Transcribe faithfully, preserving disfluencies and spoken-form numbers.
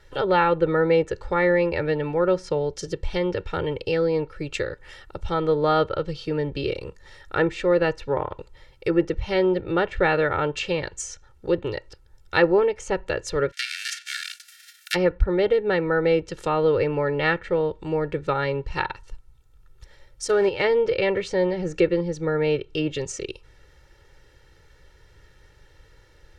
allowed the mermaid's acquiring of an immortal soul to depend upon an alien creature, upon the love of a human being. I'm sure that's wrong. It would depend much rather on chance, wouldn't it? I won't accept that sort of... I have permitted my mermaid to follow a more natural, more divine path. So in the end, Anderson has given his mermaid agency.